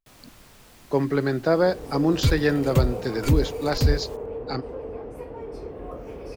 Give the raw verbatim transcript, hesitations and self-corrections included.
Complementava amb un seient davanter de dues places amb